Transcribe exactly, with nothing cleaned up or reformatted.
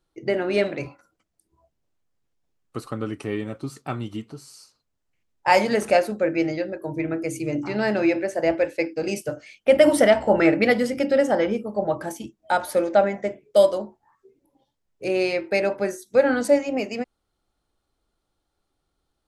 de noviembre. Pues cuando le quede bien a tus amiguitos. A ellos les queda súper bien, ellos me confirman que sí, veintiuno de noviembre estaría perfecto, listo. ¿Qué te gustaría comer? Mira, yo sé que tú eres alérgico como a casi absolutamente todo, eh, pero pues bueno, no sé, dime, dime.